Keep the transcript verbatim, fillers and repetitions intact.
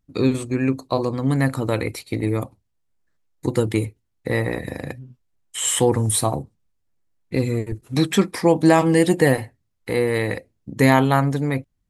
özgürlük alanımı ne kadar etkiliyor? Bu da bir e, sorunsal. E, bu tür problemleri de e, değerlendirmek